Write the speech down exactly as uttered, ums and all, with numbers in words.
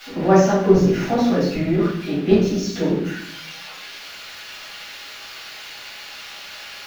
Voix s'imposer Françoise Dure et Betty Stove.